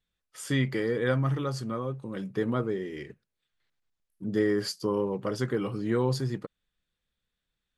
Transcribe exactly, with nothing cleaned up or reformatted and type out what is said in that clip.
Sí, que era más relacionado con el tema de, de esto, parece que los dioses y